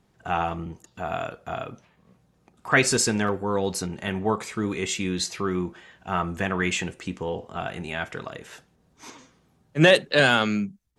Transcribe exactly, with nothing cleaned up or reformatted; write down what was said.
um, uh, uh, crisis in their worlds and, and work through issues through um, veneration of people uh, in the afterlife. And that um,